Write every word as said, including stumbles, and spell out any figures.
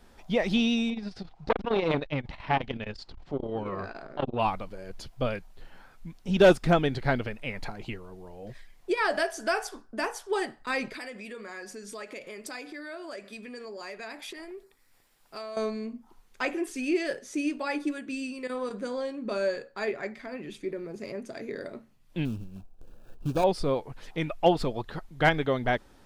Yeah, he's definitely an antagonist for yeah. a lot of it, but he does come into kind of an anti-hero role. Yeah, that's that's that's what I kind of viewed him as, is like an anti-hero, like even in the live action. Um, I can see it, see why he would be, you know, a villain, but I, I kind of just viewed him as an anti-hero. Mm-hmm. He's also, and also, kind of going back